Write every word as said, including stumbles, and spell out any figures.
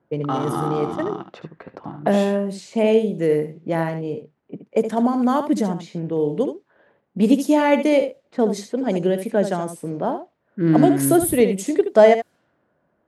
benim mezuniyetim. A! Çok kötü olmuş. Eee, şeydi, yani, "E, tamam, ne yapacağım şimdi?" oldum. bir iki yerde çalıştım, hani, grafik ajansında ama kısa Hımm. süreli çünkü daya